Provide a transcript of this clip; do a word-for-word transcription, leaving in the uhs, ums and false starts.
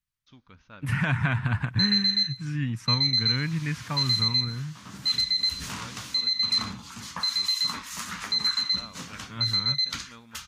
açúcar, sabe? Sim, só um grande Nescauzão, né? Aham.